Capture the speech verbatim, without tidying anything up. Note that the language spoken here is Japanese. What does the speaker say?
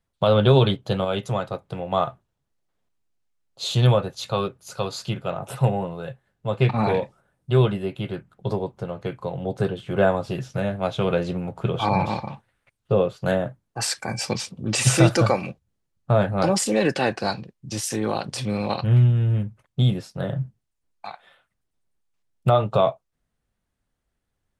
まあでも料理ってのはいつまで経ってもまあ死ぬまで使う、使うスキルかなと思うので、まあ結構はい。料理できる男ってのは結構モテるし羨ましいですね。まあ将来自分も苦労しないし。あそうですね。あ、確かにそうですね。自炊とかもはいはい。楽しめるタイプなんで、自炊は自分うーは。ん、いいですね。はい。なんか、